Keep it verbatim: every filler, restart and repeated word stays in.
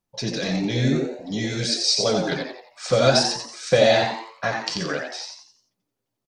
a new news slogan: First, fair, accurate.